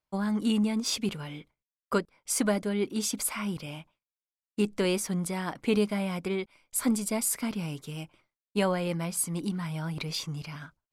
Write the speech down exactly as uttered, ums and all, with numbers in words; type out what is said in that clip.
왕 이 년 십일월 곧 스바돌 이십사일에 이또의 손자 베레가의 아들 선지자 스가랴에게 여호와의 말씀이 임하여 이르시니라.